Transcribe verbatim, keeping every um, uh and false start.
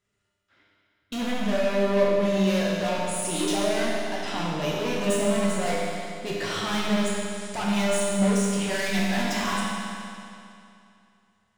Even though we don't see each other a ton lately, this woman is like the kindest, funniest, most caring, and fantastic